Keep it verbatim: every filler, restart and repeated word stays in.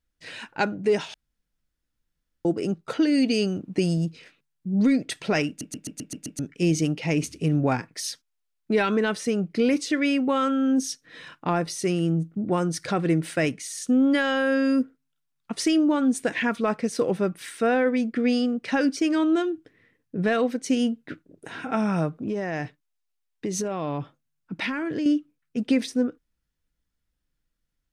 Um, the whole, including the root plate, is encased in wax. Yeah, I mean, I've seen glittery ones. I've seen ones covered in fake snow. I've seen ones that have like a sort of a furry green coating on them. Velvety. Oh, yeah. Bizarre. Apparently, it gives them